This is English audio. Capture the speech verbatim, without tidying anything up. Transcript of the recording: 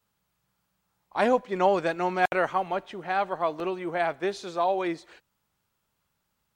I hope you know that no matter how much you have or how little you have, this is always